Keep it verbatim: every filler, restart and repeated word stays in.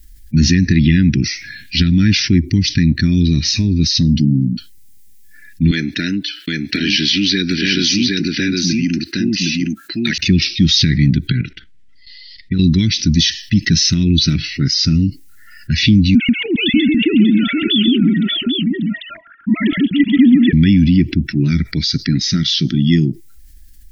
Mas entre ambos jamais foi posta em causa a salvação do mundo. No entanto, para Jesus é de veras, é de veras importante medir o pulso àqueles que o seguem de perto. Ele gosta de espicaçá-los à reflexão, a fim de a maioria popular possa pensar sobre ele,